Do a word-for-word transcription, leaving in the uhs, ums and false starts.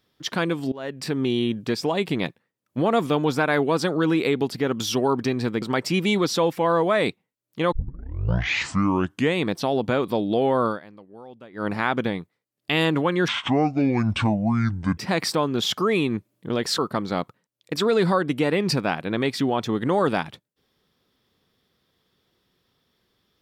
which kind of led to me disliking it. One of them was that I wasn't really able to get absorbed into the... My T V was so far away. You know, spheric game. It's all about the lore and the world that you're inhabiting. And when you're struggling to read the text on the screen, you're like, sir comes up. It's really hard to get into that, and it makes you want to ignore that.